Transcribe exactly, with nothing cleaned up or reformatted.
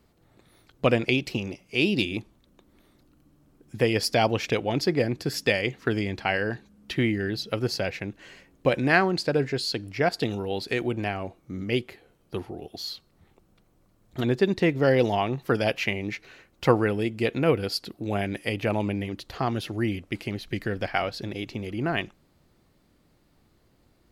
But in eighteen eighty, they established it once again to stay for the entire two years of the session. But now, instead of just suggesting rules, it would now make the rules. And it didn't take very long for that change to really get noticed when a gentleman named Thomas Reed became Speaker of the House in eighteen eighty-nine.